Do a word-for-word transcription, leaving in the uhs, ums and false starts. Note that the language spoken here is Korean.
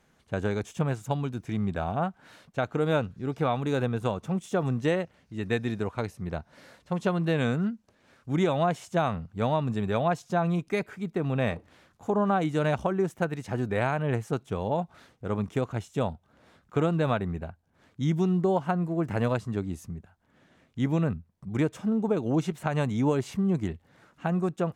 자, 저희가 추첨해서 선물도 드립니다. 자, 그러면 이렇게 마무리가 되면서 청취자 문제 이제 내드리도록 하겠습니다. 청취자 문제는 우리 영화 시장, 영화 문제입니다. 영화 시장이 꽤 크기 때문에 코로나 이전에 헐리우드 스타들이 자주 내한을 했었죠. 여러분 기억하시죠? 그런데 말입니다. 이분도 한국을 다녀가신 적이 있습니다. 이분은 무려 천구백오십사 년 이월 십육일 한국, 정,